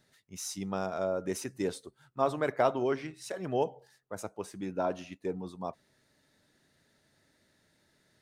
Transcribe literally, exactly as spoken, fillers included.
em cima uh, desse texto. Mas o mercado hoje se animou com essa possibilidade de termos uma